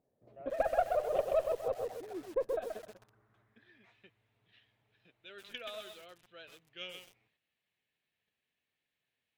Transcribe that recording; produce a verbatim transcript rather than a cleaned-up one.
They were two dollars arm friend. Let's go.